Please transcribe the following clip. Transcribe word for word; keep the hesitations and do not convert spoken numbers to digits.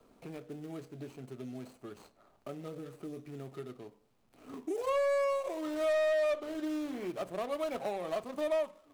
Looking at the newest addition to the Moistverse, another Filipino critical. Woo! Yeah, baby! That's what I'm waiting for! That's what's about!